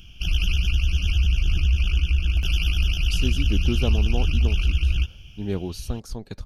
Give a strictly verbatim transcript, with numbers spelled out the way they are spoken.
Saisie de deux amendements identiques, numéros cinq cent quatre-vingt-dix.